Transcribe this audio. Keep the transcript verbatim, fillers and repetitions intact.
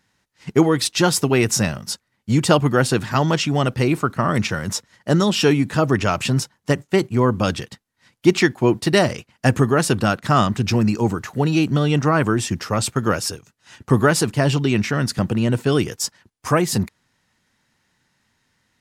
It works just the way it sounds. You tell Progressive how much you want to pay for car insurance, and they'll show you coverage options that fit your budget. Get your quote today at Progressive dot com to join the over twenty-eight million drivers who trust Progressive. Progressive Casualty Insurance Company and Affiliates. Price and